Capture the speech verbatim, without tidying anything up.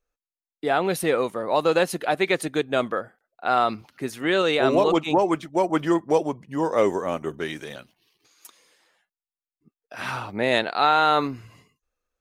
Yeah, I'm going to say over. Although that's, a, I think that's a good number. Um, because really, well, I'm what looking. Would, what would you, what would your what would your over under be then? Oh man, um,